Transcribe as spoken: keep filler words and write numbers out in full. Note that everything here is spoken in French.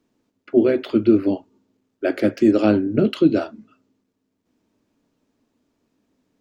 pour être devant la cathédrale Notre-Dame.